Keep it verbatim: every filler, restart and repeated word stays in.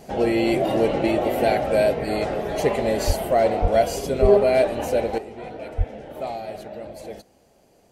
Would be the fact that the chicken is fried in breasts and all that instead of it being like thighs or drumsticks.